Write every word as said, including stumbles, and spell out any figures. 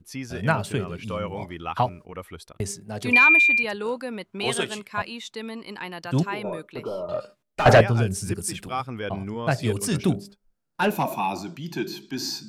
äh,纳税的义务。好，那就 Dynamische Dialoge mit mehreren K I-Stimmen in einer Datei möglich. 大家都认识这个制度。那有制度。Alpha-Phase bietet bis